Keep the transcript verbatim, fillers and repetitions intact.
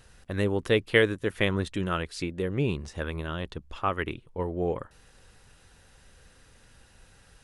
and they will take care that their families do not exceed their means, having an eye to poverty or war.